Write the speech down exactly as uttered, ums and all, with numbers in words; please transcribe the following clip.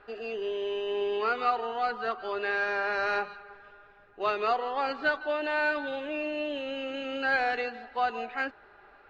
ومن رزقناه ومن رزقناه منا رزقا حسنا